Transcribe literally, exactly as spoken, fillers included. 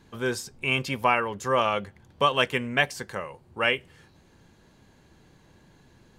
this antiviral drug, but like in Mexico, right?